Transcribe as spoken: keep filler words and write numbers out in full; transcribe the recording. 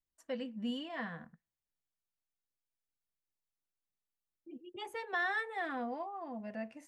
Feliz día. Feliz fin de semana. Oh, ¿verdad que